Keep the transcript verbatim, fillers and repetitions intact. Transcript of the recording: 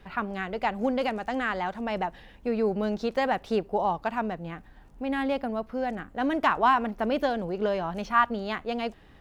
ทำงานด้วยกันหุ้นด้วยกันมาตั้งนานแล้วทำไมแบบอยู่ๆมึงคิดจะแบบถีบกูออกก็ทำแบบเนี้ยไม่น่าเรียกกันว่าเพื่อนอะแล้วมันกะว่ามันจะไม่เจอหนูอีกเลยเหรอในชาตินี้อะยังไง